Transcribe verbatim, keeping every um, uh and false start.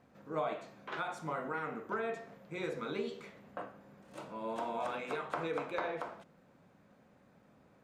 Right, that's my round of bread. Here's my leek. Oh, yep, here we go.